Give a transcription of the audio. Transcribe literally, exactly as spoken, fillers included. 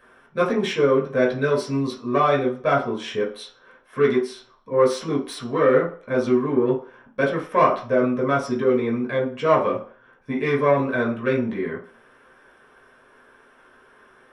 Nothing showed that Nelson's line of battleships, frigates, or sloops were, as a rule, better fought than the Macedonian and Java, the Avon and Reindeer.